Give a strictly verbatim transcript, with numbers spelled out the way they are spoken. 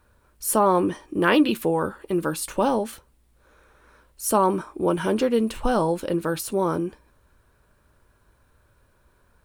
Psalm ninety-four in verse twelve, Psalm one hundred twelve in verse one,